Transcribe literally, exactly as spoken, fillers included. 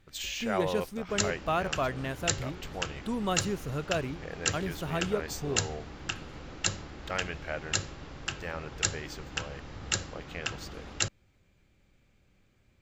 ती यशस्वीपणे पार पाडण्यासाठी तू माझी सहकारी आणि सहाय्यक हो. Diamond pattern down at the base of my my candlestick.